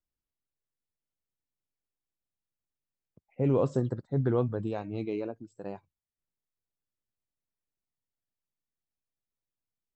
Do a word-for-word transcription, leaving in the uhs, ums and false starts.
حلو، اصلا انت بتحب الوجبه دي يعني، هي جايه لك مستريحه.